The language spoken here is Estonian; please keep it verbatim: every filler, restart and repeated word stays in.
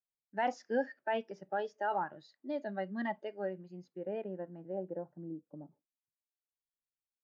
Värske õhk, päikesepaiste, avarus - need on vaid mõned tegurid, mis inspireerivad meid veelgi rohkem liikuma.